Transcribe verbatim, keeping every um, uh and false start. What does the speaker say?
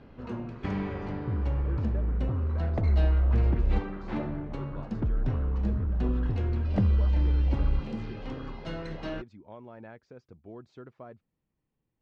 Gives you online access to board certified